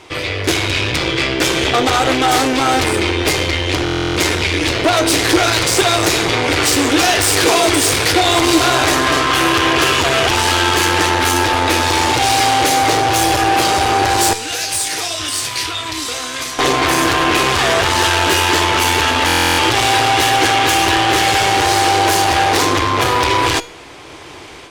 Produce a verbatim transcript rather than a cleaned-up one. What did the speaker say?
I'm out of my mind, about to crack up, so let's close the combat. So let's close the combat.